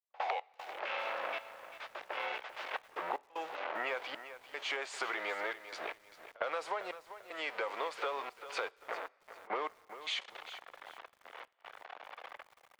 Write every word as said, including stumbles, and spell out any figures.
Нет, нет, это часть современной жизни. А название название давно стало нарицательным. Мы